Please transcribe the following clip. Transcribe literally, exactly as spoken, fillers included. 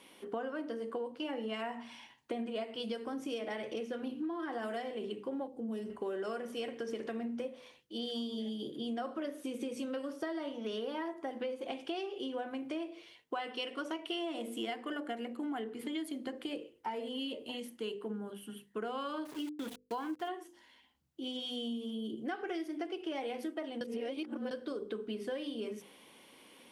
polvo, entonces como que había, tendría que yo considerar eso mismo a la hora de elegir como, como el color, ¿cierto? Ciertamente, y, y no, pero sí, sí, sí me gusta la idea, tal vez, es que igualmente cualquier cosa que decida colocarle como al piso, yo siento que hay este como sus pros y sus contras. Y no, pero yo siento que quedaría súper lindo. Si ves tu, tu piso y es